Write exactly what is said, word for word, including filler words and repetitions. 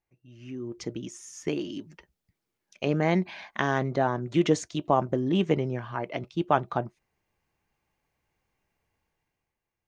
you to be saved. Amen. And um, you just keep on believing in your heart and keep on confessing